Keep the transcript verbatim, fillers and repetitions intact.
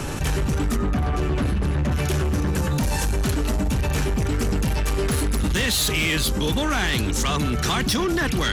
This is Boomerang from Cartoon Network.